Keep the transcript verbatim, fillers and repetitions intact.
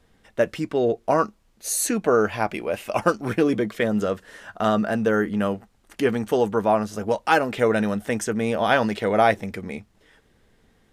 that people aren't super happy with, aren't really big fans of, um, and they're, you know, giving full of bravado. It's like, well, I don't care what anyone thinks of me. I only care what I think of me.